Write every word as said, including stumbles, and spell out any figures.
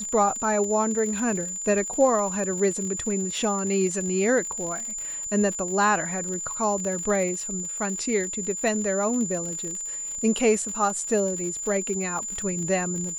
brought by a wandering hunter that a quarrel had arisen between the Shawnees and the Iroquois, and that the latter had recalled their braves from the frontier to defend their own villages in case of hostilities breaking out between them and the